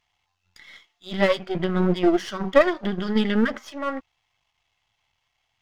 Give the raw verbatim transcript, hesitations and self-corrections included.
Il a été demandé aux chanteurs de donner le maximum